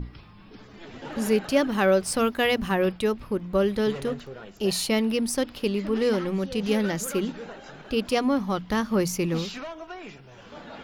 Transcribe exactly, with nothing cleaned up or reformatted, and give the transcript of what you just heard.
যেতিয়া ভাৰত চৰকাৰে ভাৰতীয় ফুটবল দলটোক এছিয়ান গে'মছত খেলিবলৈ অনুমতি দিয়া নাছিল তেতিয়া মই হতাশ হৈছিলোঁ।